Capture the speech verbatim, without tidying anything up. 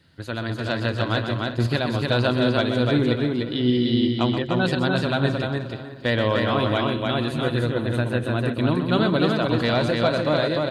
Solamente salsa de tomate, tomate, es que la mostaza a mí me parece horrible, horrible. Y aunque es una semana solamente, pero no, igual, igual, yo sí prefiero comer salsa de tomate, que no, no me molesta, porque va a ser para toda la vida.